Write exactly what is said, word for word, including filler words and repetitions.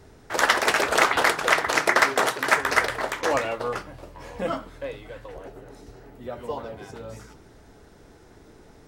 Whatever. Hey, you got the light. You got the light.